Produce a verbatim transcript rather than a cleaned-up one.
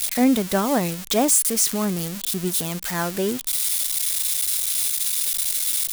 Earned a dollar just this morning, he began proudly.